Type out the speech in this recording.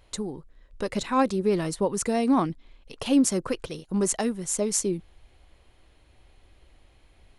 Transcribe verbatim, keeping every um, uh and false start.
tall, but could hardly realise what was going on. It came so quickly and was over so soon.